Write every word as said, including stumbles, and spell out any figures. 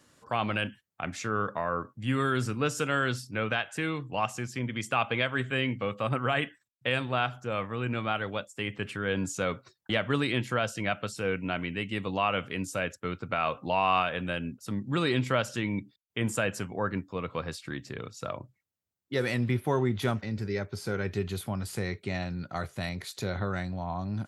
prominent. I'm sure our viewers and listeners know that too. Lawsuits seem to be stopping everything, both on the right and left, uh, really no matter what state that you're in. So yeah, really interesting episode. And I mean, they give a lot of insights both about law and then some really interesting insights of Oregon political history too. So yeah, and before we jump into the episode, I did just want to say again, our thanks to Harang Long